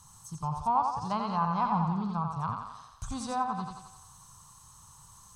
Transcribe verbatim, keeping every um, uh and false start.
Type en France, l'année dernière, en deux mille vingt et un, plusieurs des